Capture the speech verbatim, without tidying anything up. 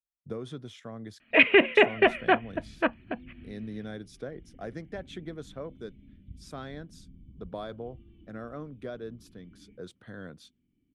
Those are the strongest, strongest families in the United States. I think that should give us hope that science, the Bible, and our own gut instincts as parents